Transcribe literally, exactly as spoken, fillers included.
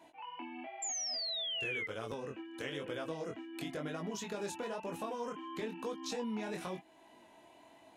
Teleoperador, teleoperador, quítame la música de espera, por favor, que el coche me ha dejado...